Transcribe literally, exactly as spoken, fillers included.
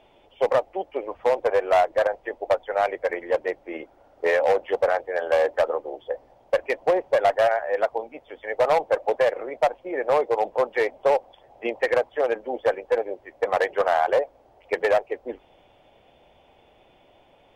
soprattutto sul fronte della garanzia occupazionali per gli addetti eh, oggi operanti nel cadro D U S E, perché questa è la, è la condizione sine qua non per poter ripartire noi con un progetto di integrazione del D U S E all'interno di un sistema regionale che vede anche qui